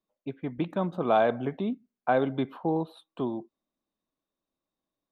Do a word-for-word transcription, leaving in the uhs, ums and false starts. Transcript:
If he becomes a liability, I will be forced to